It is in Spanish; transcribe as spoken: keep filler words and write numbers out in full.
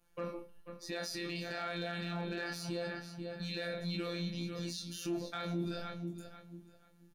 se asemeja a la neoplasia y la tiroiditis subaguda.